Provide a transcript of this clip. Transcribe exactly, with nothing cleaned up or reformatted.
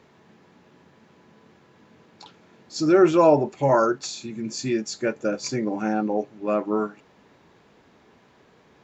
So there's all the parts. You can see it's got the single handle lever.